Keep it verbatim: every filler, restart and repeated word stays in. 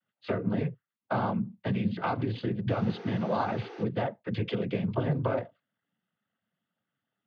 certainly. Um, and he's obviously the dumbest man alive with that particular game plan, but